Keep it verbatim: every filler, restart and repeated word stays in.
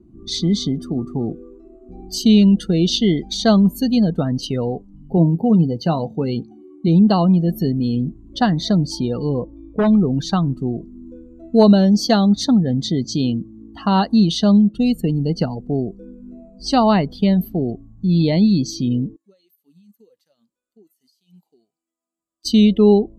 时时处处，请垂视圣斯丁的转求，巩固你的教会，领导你的子民，战胜邪恶，光荣上主。我们向圣人致敬，他一生追随你的脚步，孝爱天父，以言以行为福音作证，不辞辛苦。基督